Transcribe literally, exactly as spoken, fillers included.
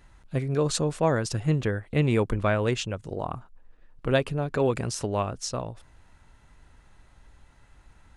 I can go so far as to hinder any open violation of the law, but I cannot go against the law itself.